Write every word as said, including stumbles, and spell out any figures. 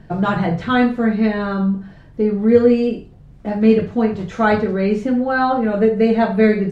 I've not had time for him. They really have made a point to try to raise him well. You know, they, they have very good